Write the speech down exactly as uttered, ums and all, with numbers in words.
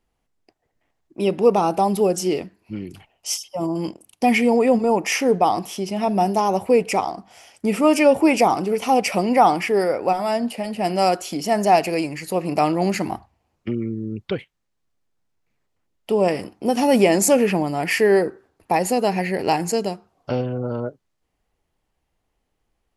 也不会把它当坐骑。嗯，行，但是又又没有翅膀，体型还蛮大的会长。你说这个会长，就是他的成长是完完全全的体现在这个影视作品当中，是吗？嗯，对，对，那它的颜色是什么呢？是白色的还是蓝色的？呃，